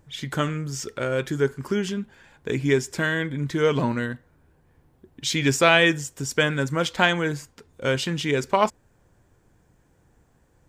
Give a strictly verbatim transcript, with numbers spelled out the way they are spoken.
She comes uh, to the conclusion that he has turned into a loner. She decides to spend as much time with uh, Shinji as possible.